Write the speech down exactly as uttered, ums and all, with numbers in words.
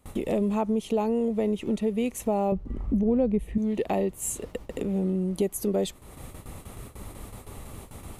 Ich ähm, habe mich lang, wenn ich unterwegs war, wohler gefühlt als ähm, jetzt zum Beispiel